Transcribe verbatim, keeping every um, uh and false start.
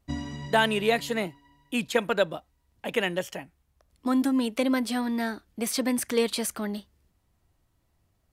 దాని రియాక్షనే ఈ చెంపదెబ్బ. I can understand. ముందు మీ ఇద్దరి మధ్య ఉన్న డిస్టర్బెన్స్ క్లియర్ చేసుకోండి.